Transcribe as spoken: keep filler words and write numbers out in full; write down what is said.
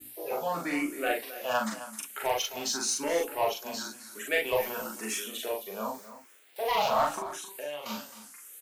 They're going to be like um, crotch pieces, small crotch pieces, which make lovely little dishes and stuff, you know. But what are folks? Um,